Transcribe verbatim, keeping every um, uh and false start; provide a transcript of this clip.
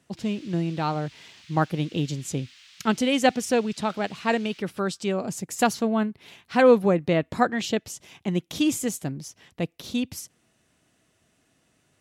multi-million dollar marketing agency. On today's episode, we talk about how to make your first deal a successful one, how to avoid bad partnerships, and the key systems that keeps